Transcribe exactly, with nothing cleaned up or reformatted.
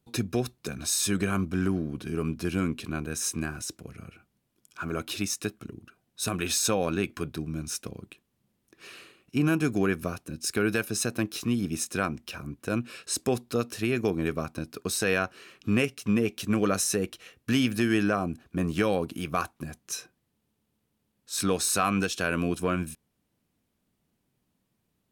Till botten suger han blod ur de drunknades näsborrar. Han vill ha kristet blod, så han blir salig på domens dag. Innan du går i vattnet ska du därför sätta en kniv i strandkanten, spotta tre gånger i vattnet och säga: näck, näck, nåla säck, bliv du i land, men jag i vattnet. Slåss Anders däremot var en